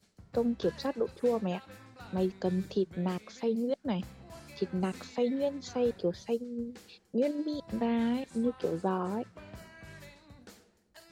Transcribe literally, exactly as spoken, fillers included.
Tông kiểm soát độ chua mày ạ. Mày cần thịt nạc xay nhuyễn này. Thịt nạc xay nhuyễn, xay kiểu xay nhuyễn mịn ra ấy, như kiểu giò ấy.